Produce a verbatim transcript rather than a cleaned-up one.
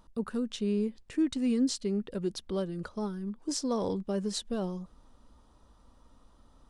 Okochi, true to the instinct of its blood and climb, was lulled by the spell.